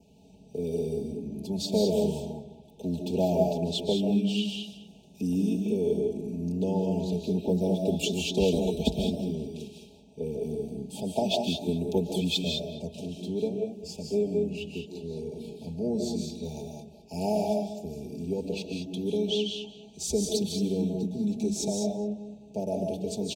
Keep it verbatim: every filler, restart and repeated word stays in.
uh, de um servo cultural do nosso país e uh, nós aqui no Pantanal temos um histórico bastante uh, fantástico no ponto de vista da cultura. Sabemos de que a música, a arte e outras culturas sempre serviram de comunicação para a libertação dos